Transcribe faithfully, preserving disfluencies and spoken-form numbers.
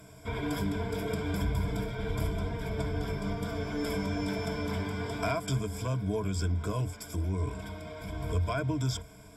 After the floodwaters engulfed the world, the Bible describes